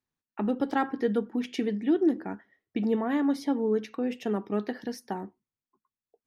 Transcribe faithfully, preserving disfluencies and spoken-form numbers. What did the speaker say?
Аби потрапити до пущі відлюдника, піднімаємося вуличкою, що напроти хреста.